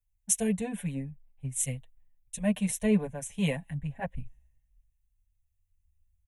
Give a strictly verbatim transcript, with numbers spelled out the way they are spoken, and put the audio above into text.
"What must I do for you," he said, "to make you stay with us here and be happy?"